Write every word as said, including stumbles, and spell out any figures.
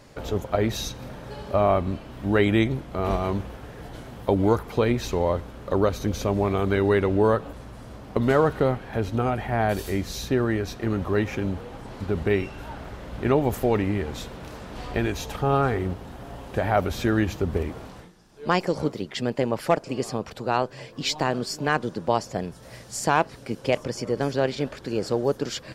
Of ICE um, raiding um, a workplace or arresting someone on their way to work. America has not had a serious immigration debate in over forty years, and it's time to have a serious debate. Michael Rodrigues mantém uma forte ligação a Portugal e está no Senado de Boston. Sabe que, quer para cidadãos de origem portuguesa ou outros,